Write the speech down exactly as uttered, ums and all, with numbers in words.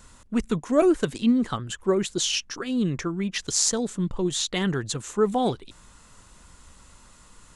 With the growth of incomes grows the strain to reach the self-imposed standards of frivolity.